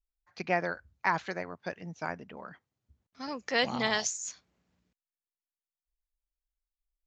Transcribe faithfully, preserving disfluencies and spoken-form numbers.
together after they were put inside the door. Oh, goodness.